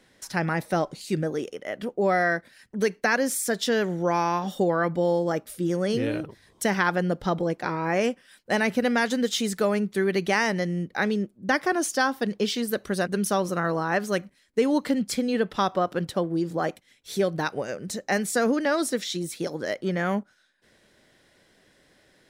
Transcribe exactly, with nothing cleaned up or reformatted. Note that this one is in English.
time I felt humiliated, or like that is such a raw, horrible like feeling yeah. to have in the public eye. And I can imagine that she's going through it again. And I mean, that kind of stuff and issues that present themselves in our lives, like they will continue to pop up until we've like healed that wound. And so who knows if she's healed it, you know?